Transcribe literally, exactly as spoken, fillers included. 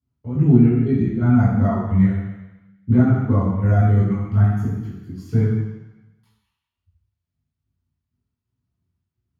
Ọdún wo ni orílẹ̀-èdè Ghana gba òmìnira? Ghana gba òmìnira ní ọdún nineteen fifty-seven.